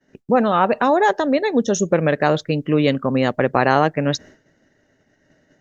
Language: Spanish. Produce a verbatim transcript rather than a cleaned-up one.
Bueno, a ve- ahora también hay muchos supermercados que incluyen comida preparada, que no es